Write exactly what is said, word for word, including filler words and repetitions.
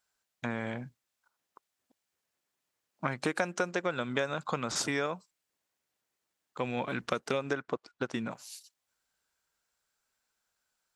Eh, Ay, ¿qué cantante colombiano es conocido como el patrón del pop latino?